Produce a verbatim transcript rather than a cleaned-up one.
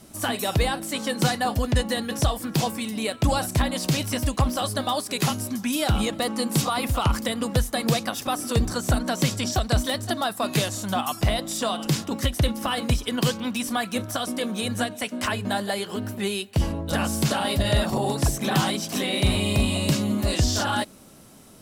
Zeiger wehrt sich in seiner Runde, denn mit Saufen profiliert. Du hast keine Spezies, du kommst aus nem ausgekotzten Bier. Bierbett in zweifach, denn du bist ein wacker Spaß. So interessant, dass ich dich schon das letzte Mal vergessen hab. Headshot, du kriegst den Pfeil nicht in den Rücken. Diesmal gibt's aus dem Jenseits echt keinerlei Rückweg. Dass deine Hooks gleich klingen, ist scheiße.